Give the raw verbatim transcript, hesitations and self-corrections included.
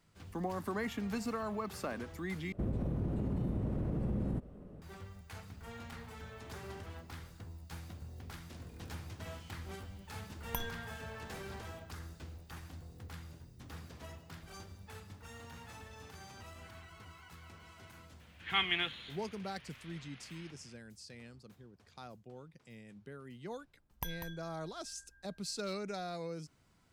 For more information, visit our website at three G. Communists. Welcome back to three G T. This is Aaron Sams. I'm here with Kyle Borg and Barry York. And our last episode uh, was